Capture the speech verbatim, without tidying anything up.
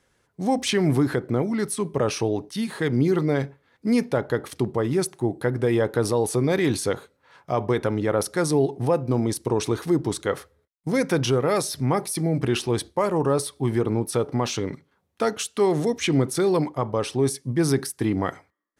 В общем, выход на улицу прошел тихо, мирно, не так, как в ту поездку, когда я оказался на рельсах. Об этом я рассказывал в одном из прошлых выпусков. В этот же раз максимум пришлось пару раз увернуться от машин. Так что в общем и целом обошлось без экстрима.